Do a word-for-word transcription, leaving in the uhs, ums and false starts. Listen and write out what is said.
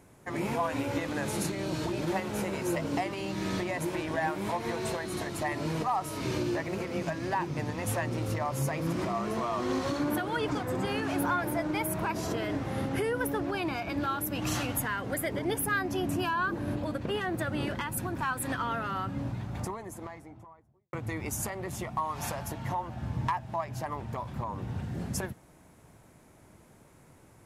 Very kindly given us two weekend tickets to any B S B round of your choice to attend. Plus, they're going to give you a lap in the Nissan G T R safety car as well. So all you've got to do is answer this question. Who was the winner in last week's shootout? Was it the Nissan G T R or the B M W S one thousand R R? To win this amazing prize, all you've got to do is send us your answer to com at bike channel dot com. So